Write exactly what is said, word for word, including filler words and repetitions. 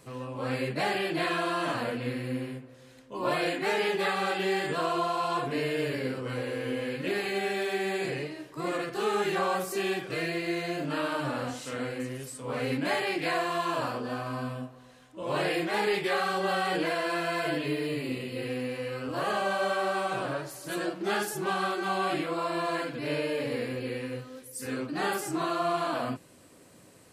Way Bernali, way Bernali dobili, kurtu jositi našais, way mergela, way mergela lelijėla, silpnas mano juodvėri, silpnas man.